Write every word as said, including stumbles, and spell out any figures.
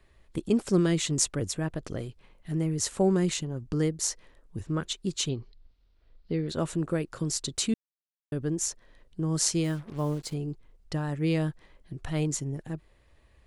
The inflammation spreads rapidly, and there is formation of blebs with much itching. There is often great constitutional disturbance, nausea, vomiting, diarrhea, and pains in the abdomen.